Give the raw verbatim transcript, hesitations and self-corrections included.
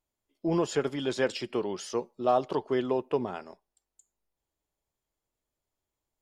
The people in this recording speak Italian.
Uno servì l'esercito russo, l'altro quello ottomano.